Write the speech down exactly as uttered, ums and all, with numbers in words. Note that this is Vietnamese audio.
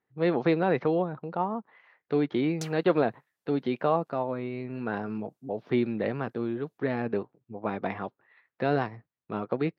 Mấy bộ phim đó thì thua, không có. Tôi chỉ nói chung là tôi chỉ có coi mà một bộ phim để mà tôi rút ra được một vài bài học, đó là mà có biết